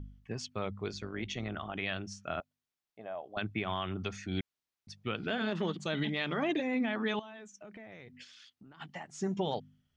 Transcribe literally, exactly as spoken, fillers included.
this book was reaching an audience that, you know, went beyond the food. But then once I began writing, I realized, okay, not that simple.